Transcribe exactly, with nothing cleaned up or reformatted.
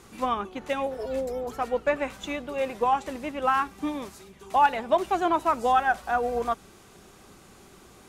Van, que tem o, o, o sabor pervertido, ele gosta, ele vive lá. Hum. Olha, vamos fazer o nosso agora, o nosso...